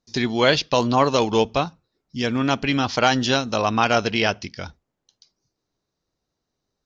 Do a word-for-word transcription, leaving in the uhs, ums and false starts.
Es distribueix pel nord d'Europa i en una prima franja de la mar Adriàtica.